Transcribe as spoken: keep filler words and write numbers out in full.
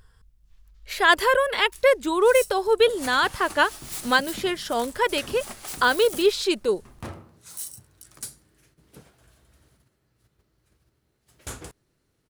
সাধারণ একটা জরুরি তহবিল না থাকা মানুষের সংখ্যা দেখে আমি বিস্মিত।